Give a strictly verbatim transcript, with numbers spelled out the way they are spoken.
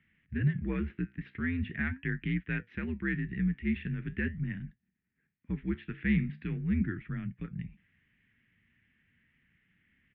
Then it was that the strange actor gave that celebrated imitation of a dead man, of which the fame still lingers round Putney.